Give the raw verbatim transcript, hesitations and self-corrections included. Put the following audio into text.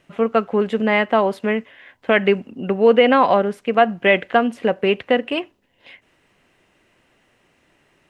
Food का घोल जो बनाया था उसमें थोड़ा डिब- डुबो देना, और उसके बाद ब्रेड क्रम्स लपेट करके।